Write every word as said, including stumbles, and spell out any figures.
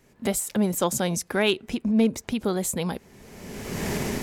this, I mean, this all sounds great. Pe- maybe people listening might